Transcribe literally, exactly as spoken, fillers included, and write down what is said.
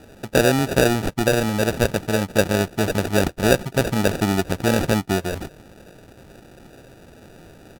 Esta era inspirada en numerosas referencias religiosas y arqueológicas en las civilizaciones antiguas.